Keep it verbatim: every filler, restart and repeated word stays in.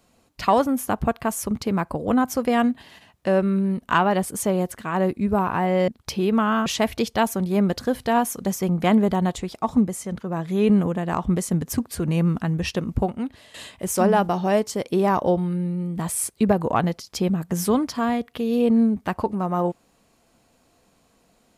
tausendster Podcast zum Thema Corona zu werden. Ähm, aber das ist ja jetzt gerade überall Thema, beschäftigt das und jeden betrifft das. Und deswegen werden wir da natürlich auch ein bisschen drüber reden oder da auch ein bisschen Bezug zu nehmen an bestimmten Punkten. Es soll mhm. aber heute eher um das übergeordnete Thema Gesundheit gehen. Da gucken wir mal,